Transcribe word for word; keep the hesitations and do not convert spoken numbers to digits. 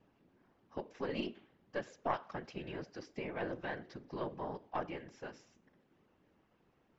Hopefully, the spot continues to stay relevant to global audiences.